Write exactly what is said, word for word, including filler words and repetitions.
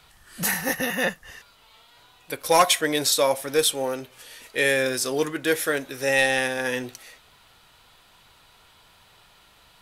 The clock spring install for this one is a little bit different than